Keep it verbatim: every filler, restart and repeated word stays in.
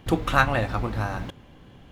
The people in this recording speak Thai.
ทุกครั้งเลยครับคุณทา